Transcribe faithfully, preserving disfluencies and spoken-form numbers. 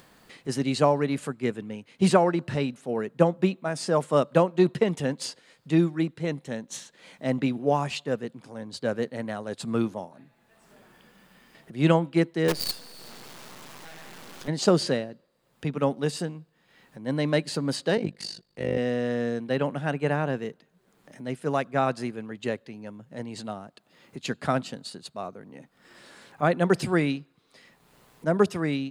is that He's already forgiven me. He's already paid for it. Don't beat myself up. Don't do penance. Do repentance and be washed of it and cleansed of it. And now let's move on. If you don't get this, and it's so sad, people don't listen, and then they make some mistakes, and they don't know how to get out of it. And they feel like God's even rejecting them, and He's not. It's your conscience that's bothering you. All right, number three. Number three,